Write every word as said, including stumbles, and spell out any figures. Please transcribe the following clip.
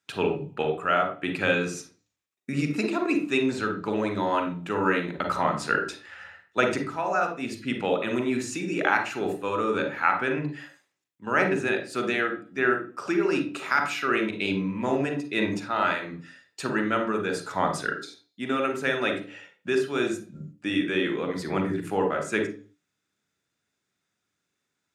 total bullcrap because you think how many things are going on during a concert. Like to call out these people, and when you see the actual photo that happened, Miranda's in it. So they're they're clearly capturing a moment in time to remember this concert. You know what I'm saying? Like this was the the let me see, one, two, three, four, five, six.